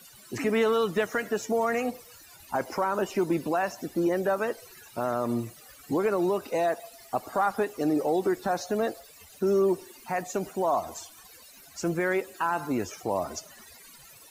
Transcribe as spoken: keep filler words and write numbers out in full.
It's going to be a little different this morning. I promise you'll be blessed at the end of it. Um, we're going to look at a prophet in the Older Testament who had some flaws, some very obvious flaws.